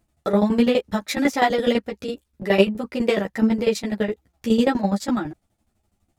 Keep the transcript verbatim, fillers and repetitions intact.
റോമിലെ ഭക്ഷണശാലകളെപ്പറ്റി ഗൈഡ് ബുക്കിന്റെ റെക്കമെൻഡേഷനുകൾ തീരെ മോശമാണ്.